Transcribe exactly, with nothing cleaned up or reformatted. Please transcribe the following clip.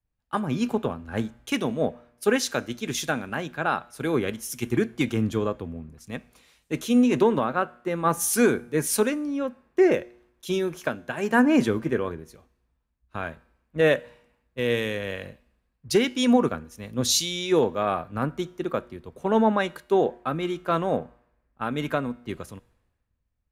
あんまいいことはないけども、それしかできる手段がないから、それをやり続けてるっていう現状だと思うんですね。で、金利がどんどん上がってます。で、それによって、金融機関大ダメージを受けてるわけですよ。はい。で、えー、ジェイピー モルガンですね、の シーイーオー が何て言ってるかっていうと、このままいくとアメリカの、アメリカのっていうかその、